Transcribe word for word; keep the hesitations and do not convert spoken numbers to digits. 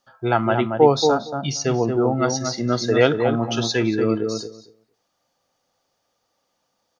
la mariposa y se volvió un asesino serial con muchos seguidores.